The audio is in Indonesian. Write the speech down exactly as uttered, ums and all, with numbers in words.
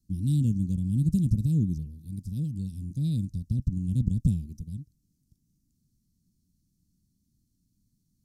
mana dari negara mana kita nggak pernah tahu gitu loh. Yang kita tahu adalah angka yang total pendengarnya berapa gitu kan.